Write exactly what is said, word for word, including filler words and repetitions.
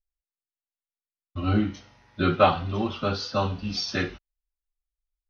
Rue de Barneau, soixante-dix-sept